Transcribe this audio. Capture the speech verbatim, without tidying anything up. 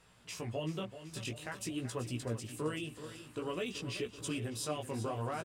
from Honda to Ducati in twenty twenty-three, the relationship between himself and Brother